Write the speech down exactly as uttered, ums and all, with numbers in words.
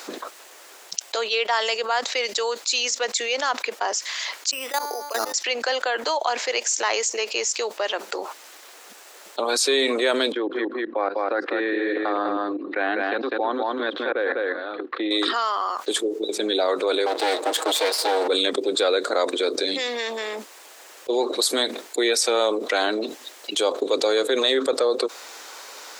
तो ये डालने के बाद फिर जो चीज़ बची हुई है ना आपके पास, चीज़ आप ऊपर से स्प्रिंकल कर दो और फिर एक स्लाइस लेके इसके ऊपर रख दो। वैसे इंडिया में जो भी भी पास्ता के ब्रांड हैं तो कौन कौन में अच्छा रहेगा, क्योंकि हाँ कुछ ऐसे मिलावट वाले होते हैं, कुछ कुछ ऐसे उबलने पे कुछ ज़्यादा खराब हो जाते हैं, तो वो उसमें कोई ऐसा ब्रांड जो आपको पता हो या फिर नहीं भी पता हो तो